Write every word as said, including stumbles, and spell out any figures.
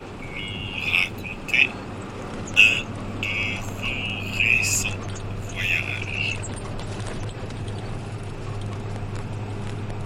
Raconter un de vos récents voyages.